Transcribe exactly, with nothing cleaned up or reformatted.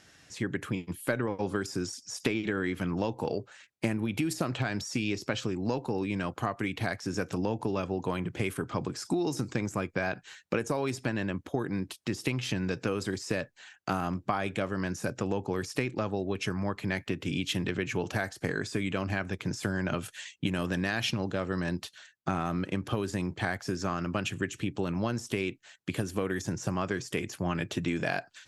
here between federal versus state or even local. And we do sometimes see, especially local, you know, property taxes at the local level going to pay for public schools and things like that. But it's always been an important distinction that those are set um, by governments at the local or state level, which are more connected to each individual taxpayer. So you don't have the concern of, you know, the national government um, imposing taxes on a bunch of rich people in one state because voters in some other states wanted to do that.